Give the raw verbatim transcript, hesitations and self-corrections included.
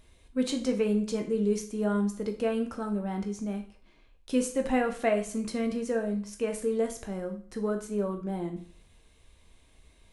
Richard Devine gently loosed the arms that again clung around his neck, kissed the pale face and turned his own, scarcely less pale, towards the old man.